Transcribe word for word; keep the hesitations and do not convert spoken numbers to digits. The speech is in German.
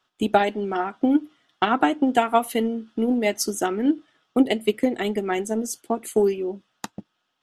Die beiden Marken arbeiten daraufhin nunmehr zusammen und entwickeln ein gemeinsames Portfolio.